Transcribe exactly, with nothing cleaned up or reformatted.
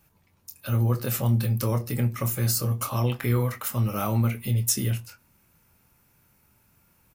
Er wurde von dem dortigen Professor Carl Georg von Raumer initiiert.